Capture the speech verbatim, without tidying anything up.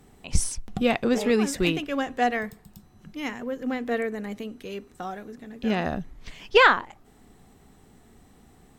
Nice. Yeah, it was really sweet. I think it went better. Yeah, it, was, it went better than I think Gabe thought it was going to go. Yeah. Yeah.